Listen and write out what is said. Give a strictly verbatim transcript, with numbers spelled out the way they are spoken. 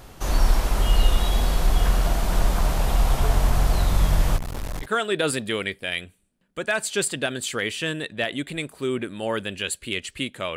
It currently doesn't do anything, but that's just a demonstration that you can include more than just P H P code.